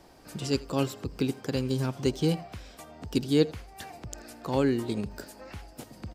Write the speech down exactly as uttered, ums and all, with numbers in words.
जैसे कॉल्स पर क्लिक करेंगे, यहाँ पर देखिए क्रिएट कॉल लिंक,